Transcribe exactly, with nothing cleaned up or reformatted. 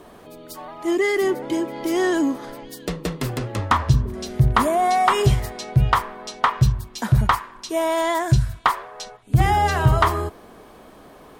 Do do do do do. Yeah. Uh, yeah.